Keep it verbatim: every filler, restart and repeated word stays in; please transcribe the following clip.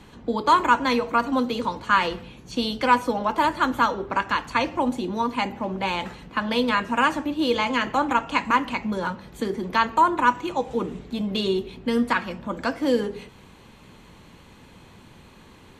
ปู่ต้อนรับนายกรัฐมนตรีของไทยชี้กระทรวงวัฒนธรรมซาอุประกาศใช้พรมสีม่วงแทนพรมแดงทั้งในงานพระราชพิธีและงานต้อนรับแขกบ้านแขกเมืองสื่อถึงการต้อนรับที่อบอุ่นยินดีเนื่องจากเหตุผลก็คือ